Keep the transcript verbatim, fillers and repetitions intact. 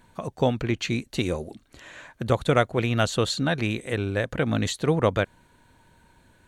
kompliċi tiegħu. Doktor Aquilina sostna li l-Prim Ministru Robert